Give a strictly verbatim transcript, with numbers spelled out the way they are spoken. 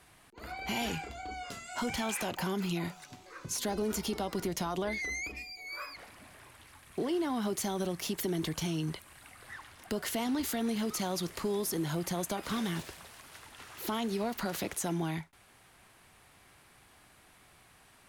Hey, Hotels dot com here. Struggling to keep up with your toddler? We know a hotel that'll keep them entertained. Book family-friendly hotels with pools in the Hotels dot com app. Find your perfect somewhere.